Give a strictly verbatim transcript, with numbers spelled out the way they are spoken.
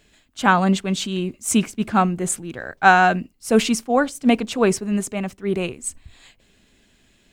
challenged when she seeks to become this leader. Um, so she's forced to make a choice within the span of three days.